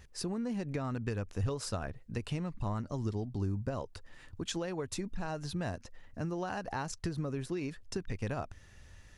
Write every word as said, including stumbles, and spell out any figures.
So when they had gone a bit up the hillside, they came upon a little blue belt, which lay where two paths met, and the lad asked his mother's leave to pick it up.